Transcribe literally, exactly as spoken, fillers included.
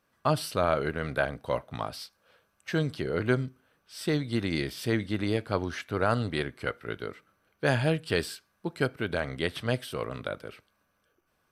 asla ölümden korkmaz. Çünkü ölüm, sevgiliyi sevgiliye kavuşturan bir köprüdür ve herkes bu köprüden geçmek zorundadır.